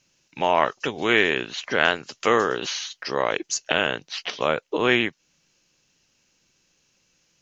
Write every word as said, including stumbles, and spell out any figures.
Marked with transverse stripes and slightly